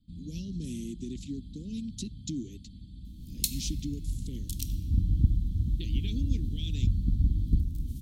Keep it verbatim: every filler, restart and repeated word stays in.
well made that if you're going to do it, uh, you should do it fairly. Yeah, you know who would run a